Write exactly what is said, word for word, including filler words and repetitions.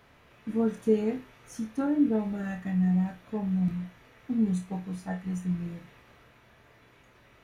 Voltaire citó en broma a Canadá como "unos pocos acres de nieve".